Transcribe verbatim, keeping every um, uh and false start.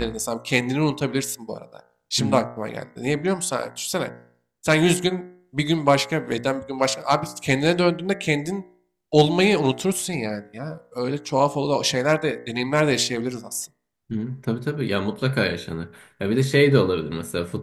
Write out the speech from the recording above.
desem kendini unutabilirsin bu arada. Şimdi Hı-hı. aklıma geldi. Niye biliyor musun? Yani düşünsene. Sen yüz gün bir gün başka bir beden bir gün başka. Abi kendine döndüğünde kendin olmayı unutursun yani ya. Öyle tuhaf olan şeyler de deneyimler de yaşayabiliriz aslında. Hı, tabii tabii ya mutlaka yaşanır. Ya bir de şey de olabilir mesela